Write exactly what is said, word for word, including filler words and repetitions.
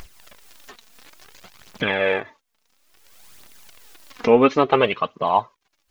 えー、動物のために買った？